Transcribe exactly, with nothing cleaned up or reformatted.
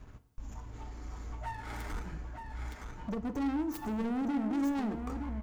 Да потому что я не ребенок.